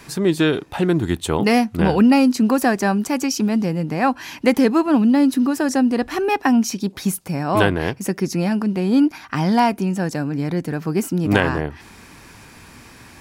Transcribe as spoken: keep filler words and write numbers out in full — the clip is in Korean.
있으면 이제 팔면 되겠죠. 네, 네. 뭐 온라인 중고서점 찾으시면 되는데요. 근데 대부분 온라인 중고서점들의 판매 방식이 비슷해요. 네네. 그래서 그중에 한 군데인 알라딘 서점을 예를 들어 보겠습니다. 네네.